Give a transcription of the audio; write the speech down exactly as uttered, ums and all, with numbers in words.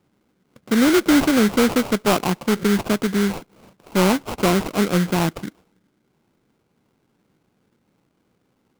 Communication and social support are coping strategies for stress and anxiety.